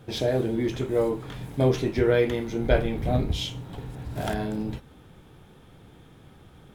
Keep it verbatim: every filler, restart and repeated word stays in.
Sales, and we used to grow mostly geraniums and bedding plants, and